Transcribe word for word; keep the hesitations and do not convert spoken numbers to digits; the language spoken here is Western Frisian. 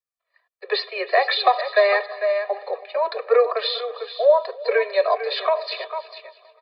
Er bestiet ek software om computerbrûkers oan te trúnjen op de skoftsje.